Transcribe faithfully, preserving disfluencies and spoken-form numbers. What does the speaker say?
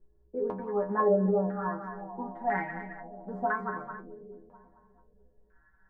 It would be what Madame Blanc has, outre, decided it.